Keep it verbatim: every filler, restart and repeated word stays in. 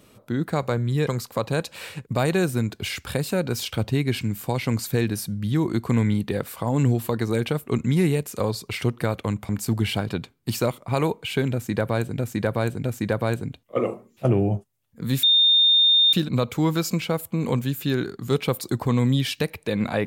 Böker bei mir im Quartett. Beide sind Sprecher des strategischen Forschungsfeldes Bioökonomie der Fraunhofer Gesellschaft und mir jetzt aus Stuttgart und P A M zugeschaltet. Ich sag hallo, schön, dass Sie dabei sind, dass Sie dabei sind, dass Sie dabei sind. Hallo. Hallo. Wie viel Naturwissenschaften und wie viel Wirtschaftsökonomie steckt denn eigentlich